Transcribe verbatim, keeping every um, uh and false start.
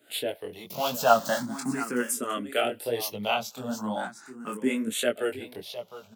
shepherd. He points out that in the twenty-third Psalm, God plays the masculine role of being the shepherd who